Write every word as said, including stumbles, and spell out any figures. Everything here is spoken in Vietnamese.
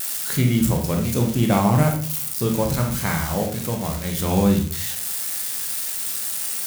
Khi đi phỏng vấn cái công ty đó đó, tôi có tham khảo cái câu hỏi này rồi.